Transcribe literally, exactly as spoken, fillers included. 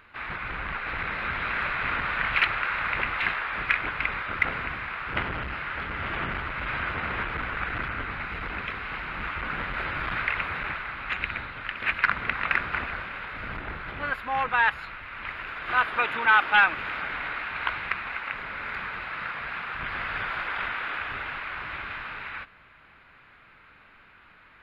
Small bass, that's about two and a half pounds.